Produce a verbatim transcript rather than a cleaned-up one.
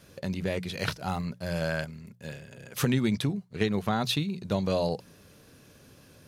En die wijk is echt aan uh, uh, vernieuwing toe, renovatie. Dan wel